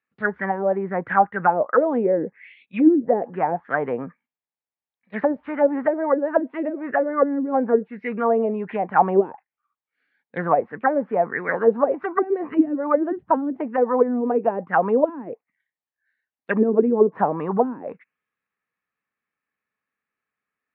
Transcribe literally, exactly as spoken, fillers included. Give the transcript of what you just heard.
personalities I talked about earlier use that gaslighting. There's high-speed W's everywhere, there's high-speed W's everywhere, and everyone's virtue signaling, and you can't tell me why. There's white supremacy everywhere, there's white supremacy everywhere, there's politics everywhere, oh my God, tell me why. But nobody will tell me why.